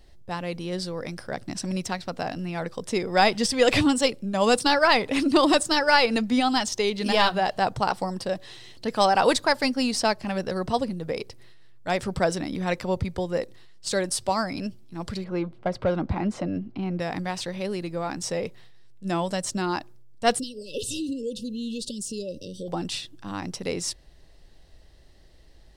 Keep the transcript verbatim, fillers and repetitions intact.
bad ideas or incorrectness. I mean, he talks about that in the article too, right? Just to be like, come on and say, no, that's not right. And no, that's not right. And to be on that stage and to yeah. have that that platform to to call that out, which quite frankly, you saw kind of at the Republican debate, right? For president, you had a couple of people that started sparring, you know, particularly Vice President Pence and, and uh, Ambassador Haley to go out and say, no, that's not, that's not right. Which you just don't see a, a whole bunch uh, in today's